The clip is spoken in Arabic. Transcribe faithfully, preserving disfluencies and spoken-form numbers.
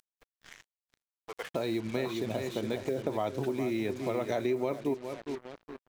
طيب ماشي، انا هستناك كده تبعتهولي اتفرج عليه برضه.